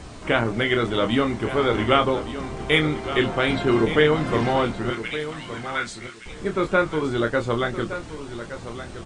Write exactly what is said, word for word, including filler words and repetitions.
Cajas negras del avión que fue derribado en el país europeo, informó el señor. Mientras tanto, desde la Casa Blanca,